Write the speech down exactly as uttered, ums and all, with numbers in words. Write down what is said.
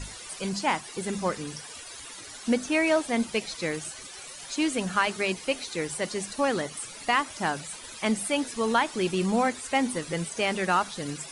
in check is important. Materials and fixtures. Choosing high-grade fixtures such as toilets, bathtubs, and sinks will likely be more expensive than standard options.